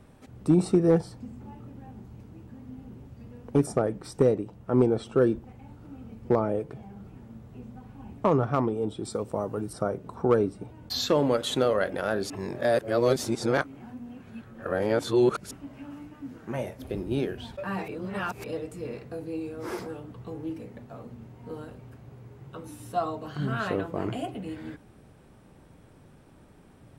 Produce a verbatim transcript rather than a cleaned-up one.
Do you see this? It's like steady. I mean a straight, like, I don't know how many inches so far, but it's like crazy. So much snow right now. I just man, it's been years. I now edited a video from a week ago. Look, I'm so behind on my editing.